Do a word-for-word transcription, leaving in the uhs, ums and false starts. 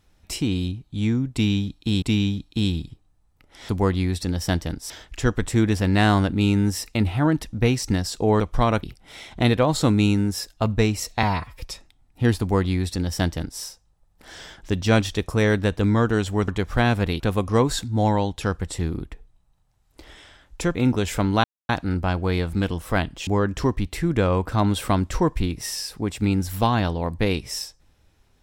T U D E D E. The word used in a sentence. Turpitude is a noun that means inherent baseness or a product, and it also means a base act. Here's the word used in a sentence. The judge declared that the murders were the depravity of a gross moral turpitude. Turp English from Latin by way of Middle French. The word turpitudo comes from turpis, which means vile or base.